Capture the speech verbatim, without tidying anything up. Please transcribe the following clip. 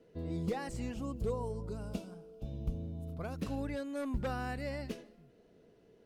Я сижу долго в прокуренном баре,